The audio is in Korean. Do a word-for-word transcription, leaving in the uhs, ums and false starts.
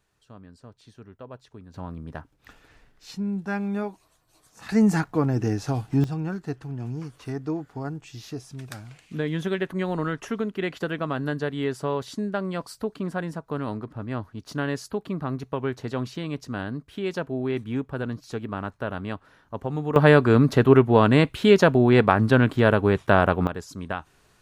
하면서 치수를 떠받치고 있는 상황입니다. 신당역 살인 사건에 대해서 윤석열 대통령이 제도 보완 지시했습니다. 네, 윤석열 대통령은 오늘 출근길에 기자들과 만난 자리에서 신당역 스토킹 살인 사건을 언급하며 이 지난해 스토킹 방지법을 제정 시행했지만 피해자 보호에 미흡하다는 지적이 많았다라며 어, 법무부로 하여금 제도를 보완해 피해자 보호에 만전을 기하라고 했다라고 말했습니다.